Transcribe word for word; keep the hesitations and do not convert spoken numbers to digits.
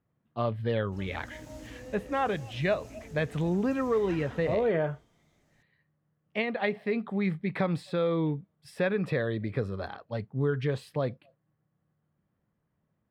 of their reaction. That's not a joke. That's literally a thing. Oh, yeah. And I think we've become so sedentary because of that. Like, we're just like,